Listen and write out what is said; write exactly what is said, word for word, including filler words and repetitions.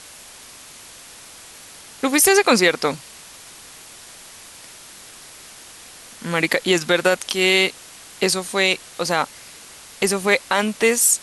¿Tú fuiste a ese concierto? Marica, y es verdad que eso fue, o sea, eso fue antes